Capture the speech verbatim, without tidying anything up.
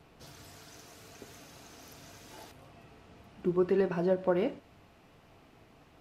ডুবো তেলে ভাজার পরে